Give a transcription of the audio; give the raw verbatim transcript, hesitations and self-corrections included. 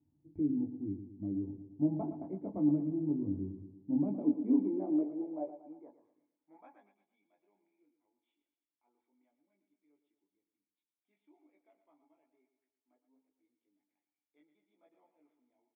piny mokwe mayom. Mombasa e kapang maduong' moluoro duto. Mombasa okiew gi nam maduong' mar India. Mombasa nigi ji madirom milion auchiel, alufu mia ang'wen gi piero ochiko gi abich. Kisumu e kar pango mar adek maduong' e piny Kenya kae. En gi ji madirom elufu mia